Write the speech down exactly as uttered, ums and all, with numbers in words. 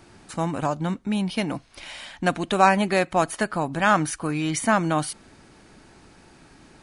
svom rodnom Minhenu. Na putovanje ga je podstakao Brahms, koji je i sam nosio